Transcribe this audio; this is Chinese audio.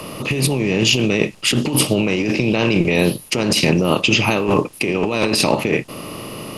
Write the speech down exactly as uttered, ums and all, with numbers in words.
配送员是每是不从每一个订单里面赚钱的，就是还有给额外的小费。